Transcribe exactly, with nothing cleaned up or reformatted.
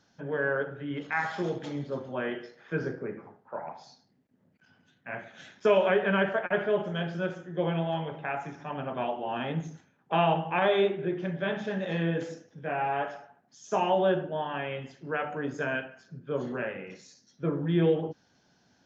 where the actual beams of light physically cross. Okay. So, I, and I, I failed to mention this going along with Cassie's comment about lines. Um, I, the convention is that solid lines represent the rays, the real